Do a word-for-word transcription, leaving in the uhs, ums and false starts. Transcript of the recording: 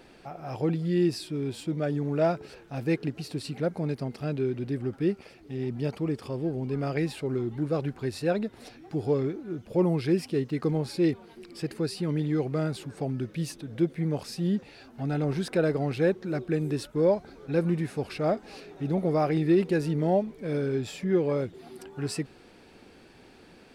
à relier ce, ce maillon-là avec les pistes cyclables qu'on est en train de, de développer. Et bientôt, les travaux vont démarrer sur le boulevard du Pré-Sergue pour euh, prolonger ce qui a été commencé cette fois-ci en milieu urbain sous forme de piste depuis Morcy, en allant jusqu'à la Grangette, la Plaine des Sports, l'avenue du Forchat. Et donc, on va arriver quasiment euh, sur euh, le secteur